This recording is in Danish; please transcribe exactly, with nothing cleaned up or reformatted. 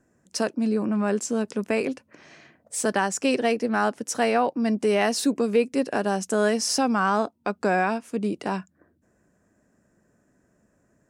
tolv millioner måltider globalt. Så der er sket rigtig meget på tre år, men det er super vigtigt, og der er stadig så meget at gøre, fordi der